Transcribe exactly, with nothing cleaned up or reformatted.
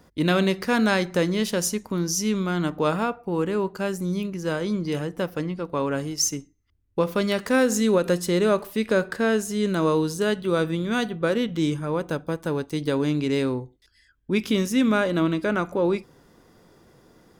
Inaonekana itanyesha siku nzima na kwa hapo leo kazi nyingi za nje hazitafanyika kwa urahisi. Wafanyakazi watachelewa kufika kazi na wauzaji wa vinywaji baridi hawatapata wateja wengi leo. Wiki nzima inaonekana kuwa wiki